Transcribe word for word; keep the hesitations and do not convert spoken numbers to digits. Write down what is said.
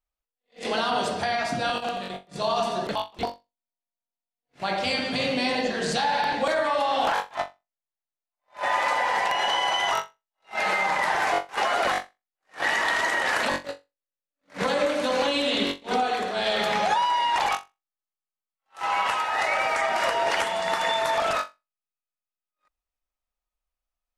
When I was passed out and exhausted, my campaign manager, Zach Werrell, Greg Delaney, right, Greg.